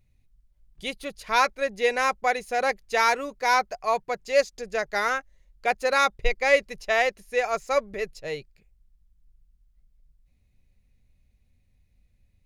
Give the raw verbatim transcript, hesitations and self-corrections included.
किछु छात्र जेना परिसरक चारूकात अपचेष्ट जकाँ कचरा फेकैत छथि से असभ्य छैक।